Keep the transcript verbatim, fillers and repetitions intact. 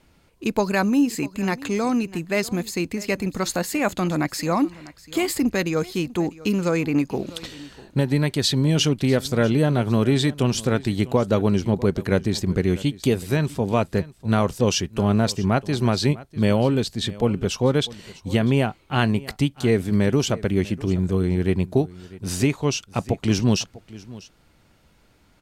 Υπογραμμίζει την ακλόνητη δέσμευσή της για την προστασία αυτών των αξιών και στην περιοχή του Ινδοειρηνικού. Ναι, Ντίνα, και σημείωσε ότι η Αυστραλία αναγνωρίζει τον στρατηγικό ανταγωνισμό που επικρατεί στην περιοχή και δεν φοβάται να ορθώσει το ανάστημά της μαζί με όλες τις υπόλοιπες χώρες για μια ανοιχτή και ευημερούσα περιοχή του Ινδοειρηνικού, δίχως αποκλεισμούς.